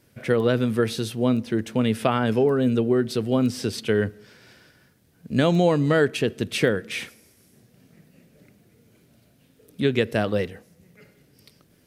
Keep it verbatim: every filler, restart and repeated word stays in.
chapter eleven, verses one through twenty-five, or in the words of one sister, no more merch at the church. You'll get that later.